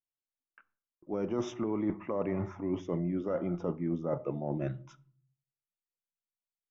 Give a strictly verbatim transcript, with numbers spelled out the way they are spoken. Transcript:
We're just slowly plodding through some user interviews at the moment.